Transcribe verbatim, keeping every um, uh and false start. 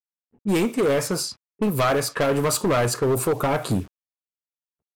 E entre essas, tem várias cardiovasculares que eu vou focar aqui.